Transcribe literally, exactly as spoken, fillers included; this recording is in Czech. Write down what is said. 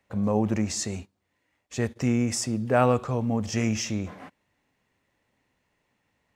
jak moudrý jsi, že ty jsi daleko moudřejší